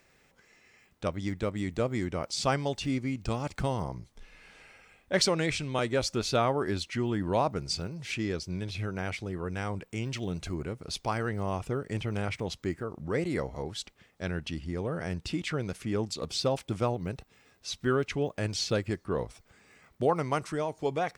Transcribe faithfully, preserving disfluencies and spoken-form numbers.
w w w dot simultv dot com. X O Nation, my guest this hour is Julie Robinson. She is an internationally renowned angel intuitive, aspiring author, international speaker, radio host, energy healer, and teacher in the fields of self-development, spiritual, and psychic growth. Born in Montreal, Quebec,